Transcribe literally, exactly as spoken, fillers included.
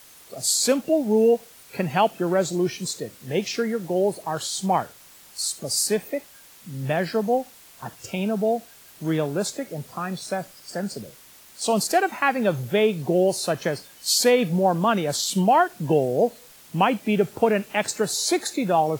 A simple rule can help your resolution stick. Make sure your goals are SMART. Specific, measurable, attainable, realistic, and time-sensitive. So instead of having a vague goal such as save more money, a SMART goal might be to put an extra sixty dollars